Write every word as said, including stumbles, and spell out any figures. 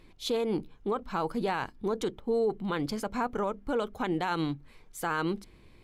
เช่นงดเผาขยะงดจุดธูปหมั่นเช็คสภาพรถเพื่อลดควันดำ สาม